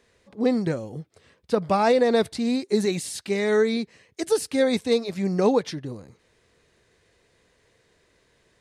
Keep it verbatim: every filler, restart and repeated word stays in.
window to buy an N F T is a scary, it's a scary thing if you know what you're doing.